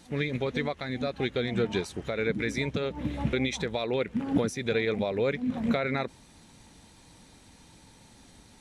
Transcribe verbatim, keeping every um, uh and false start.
împotriva candidatului Călin Georgescu, care reprezintă niște valori, consideră el valori, care n-ar